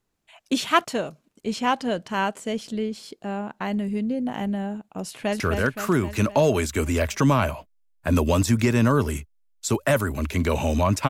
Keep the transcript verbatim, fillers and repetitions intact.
Ich hatte ich hatte tatsächlich, äh, eine Hündin, eine Australian Sure, their crew can always go the extra mile, and the ones who get in early so everyone can go home on time.